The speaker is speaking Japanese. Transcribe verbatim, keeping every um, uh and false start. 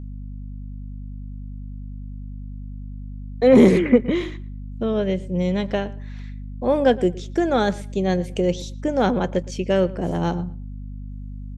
うんそうですね。なんか音楽聴くのは好きなんですけど、弾くのはまた違うから、